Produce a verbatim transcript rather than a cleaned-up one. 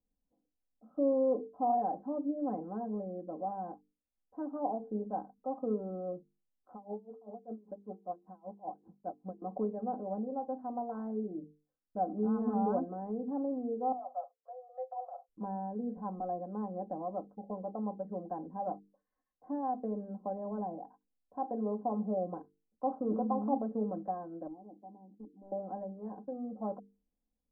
คือพลอยอ่ะชอบที่ใหม่มากเลยแบบว่าถ้าเข้าออฟฟิศอ่ะก็คือเขาเขาก็จะมีประชุมตอนเช้าก่อนแบบเหมือนมาคุยกันว่าเออวันนี้เราจะทำอะไรแบบมีงานอ่าฮะด่วนไหมถ้าไม่มีก็แบบไม่ไม่ต้องแบบมารีบทำอะไรกันมากอย่างเงี้ยแต่ว่าแบบทุกคนก็ต้องมาประชุมกันถ้าแบบถ้าเป็นเขาเรียกว่าอะไรอ่ะถ้าเป็น work from home อ่ะก็คือก็ต้องอือฮึเข้าประชุมเหมือนกันแต่ว่าแบบประมาณสิบโมงอะไรเงี้ยซึ่งพลอย